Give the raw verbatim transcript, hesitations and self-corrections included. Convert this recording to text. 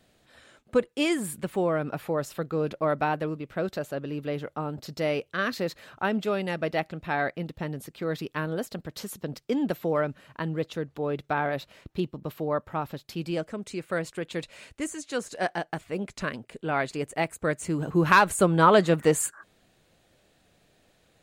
But is the forum a force for good or bad? There will be protests, I believe, later on today at it. I'm joined now by Declan Power, independent security analyst and participant in the forum, and Richard Boyd Barrett, People Before Profit T D. I'll come to you first, Richard. This is just a, a think tank, largely. It's experts who, who have some knowledge of this